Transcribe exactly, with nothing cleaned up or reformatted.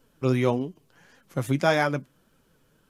Lo jong. Vervita ja de